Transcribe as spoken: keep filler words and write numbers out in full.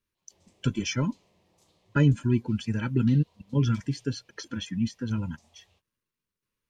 Tot i això, va influir considerablement en molts artistes expressionistes alemanys.